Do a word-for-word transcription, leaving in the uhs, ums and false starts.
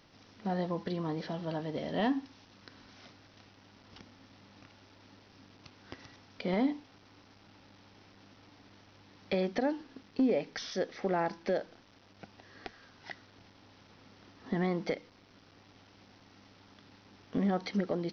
la levo prima di farvela vedere, che è Etran I X Full Art. Ovviamente in ottime condizioni.